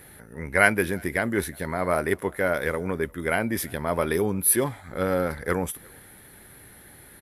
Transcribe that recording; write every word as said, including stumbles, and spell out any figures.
un grande agente di cambio, si chiamava all'epoca, era uno dei più grandi, si chiamava Leonzio, eh, era uno